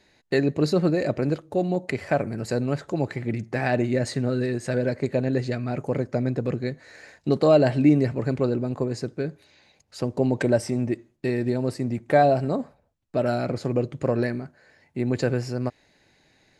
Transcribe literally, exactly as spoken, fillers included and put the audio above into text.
El proceso de aprender cómo quejarme, ¿no? O sea, no es como que gritar y ya, sino de saber a qué canales llamar correctamente, porque no todas las líneas, por ejemplo, del banco B C P son como que las, indi- eh, digamos, indicadas, ¿no? Para resolver tu problema. Y muchas veces es más